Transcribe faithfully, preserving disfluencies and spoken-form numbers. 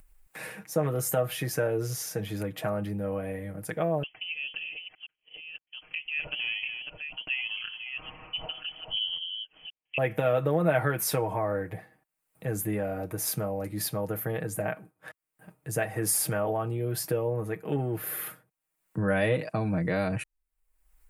some of the stuff she says, and she's like challenging the way. It's like, oh. Like the the one that hurts so hard is the uh the smell. Like you smell different. Is that is that his smell on you still? It's like, oof. Right. Oh my gosh.